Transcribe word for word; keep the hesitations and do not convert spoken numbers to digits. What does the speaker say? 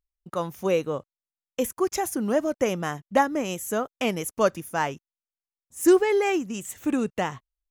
con fuego. Escucha su nuevo tema, Dame Eso, en Spotify. Súbele y disfruta.